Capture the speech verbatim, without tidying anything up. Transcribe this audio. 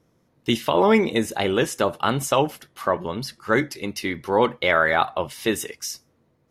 The following is a list of unsolved problems grouped into broad area of physics.